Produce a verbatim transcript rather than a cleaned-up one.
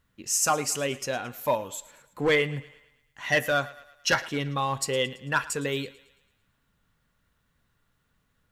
Sally Slater and Foz, Gwyn, Heather, Jackie and Martin, Natalie,